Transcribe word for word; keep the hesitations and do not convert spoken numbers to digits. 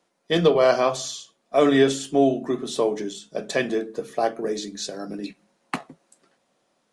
In the warehouse, only a small group of soldiers attended the flag-raising ceremony.